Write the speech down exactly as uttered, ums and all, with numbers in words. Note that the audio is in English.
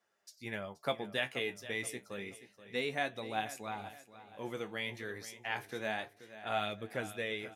you know, couple decades, basically, they had the last laugh over the Rangers after that, uh, because they